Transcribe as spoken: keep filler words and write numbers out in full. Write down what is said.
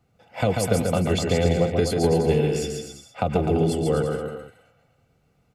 helps them understand what this world is, how the rules work.